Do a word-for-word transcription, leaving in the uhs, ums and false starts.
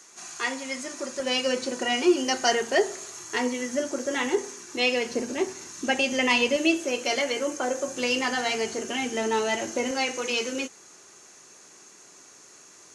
அஞ்சு விசில் கொடுத்து வேக வச்சுருக்கிறேன்னு இந்த பருப்பு அஞ்சு விசில் கொடுத்து நான் வேக வச்சுருக்கிறேன். பட் இதில் நான் எதுவுமே சேர்க்கலை, வெறும் பருப்பு பிளெயினாக தான் வேக வச்சுருக்கிறேன். இதில் நான் வேறு பெருங்காய பொடி எதுவுமே